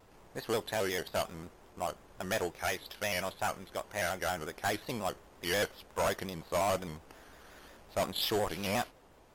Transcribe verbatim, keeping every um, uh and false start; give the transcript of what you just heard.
This will tell you if something like a metal cased fan or something's got power going to the casing, like the earth's broken inside and something's shorting out.